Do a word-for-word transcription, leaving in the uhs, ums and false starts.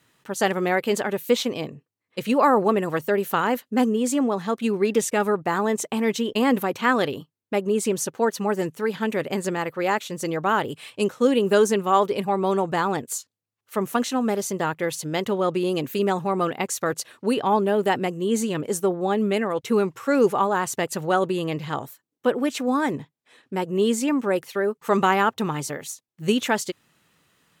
percent of Americans are deficient in. If you are a woman over thirty-five, magnesium will help you rediscover balance, energy, and vitality. Magnesium supports more than three hundred enzymatic reactions in your body, including those involved in hormonal balance. From functional medicine doctors to mental well-being and female hormone experts, we all know that magnesium is the one mineral to improve all aspects of well-being and health. But which one? Magnesium Breakthrough from Bioptimizers, the trusted